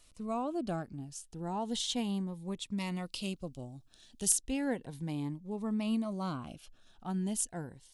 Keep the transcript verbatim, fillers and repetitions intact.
Through all the darkness, through all the shame of which men are capable, the spirit of man will remain alive on this earth.